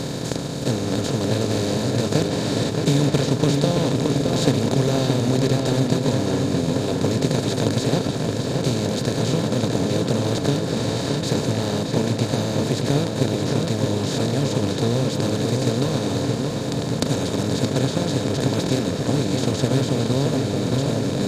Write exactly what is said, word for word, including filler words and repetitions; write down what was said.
en, en su manera de, de hacer, y un presupuesto se vincula muy directamente con la política fiscal que se haga, y en este caso en la Comunidad Autónoma Vasca se hace una política fiscal que en los últimos años sobre todo está beneficiando a, a las grandes empresas y a los que más tienen, ¿no? Y eso se ve sobre todo en